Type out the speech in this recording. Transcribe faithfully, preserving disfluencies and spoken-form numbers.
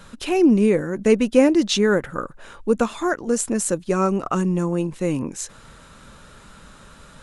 came near, they began to jeer at her with the heartlessness of young, unknowing things.